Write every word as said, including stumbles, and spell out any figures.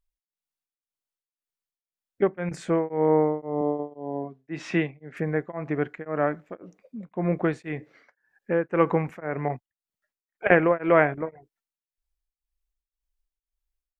Io penso di sì, in fin dei conti, perché ora fa- comunque sì, eh, te lo confermo. Eh, lo è, lo è, lo è.